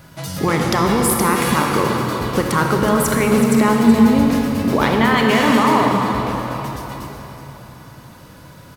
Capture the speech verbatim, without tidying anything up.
Or a double stack taco. With Taco Bell's cravings value menu, why not get them all?